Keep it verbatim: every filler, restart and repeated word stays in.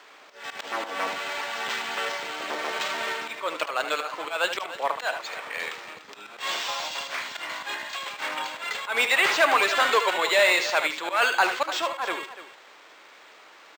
Y controlando la jugada John Porter. O sea que... A mi derecha, molestando como ya es habitual, Alfonso Aru.